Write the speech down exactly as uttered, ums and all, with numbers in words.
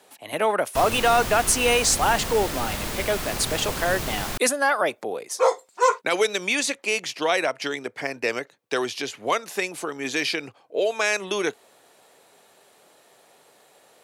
and head over to foggydog.ca slash goldmine and pick out that special card now. Isn't that right, boys? Now, when the music gigs dried up during the pandemic, there was just one thing for musician Old Man Luda